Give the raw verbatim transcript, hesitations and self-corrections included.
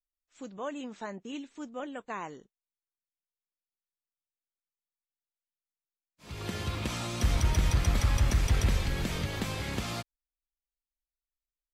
Fútbol infantil, fútbol local.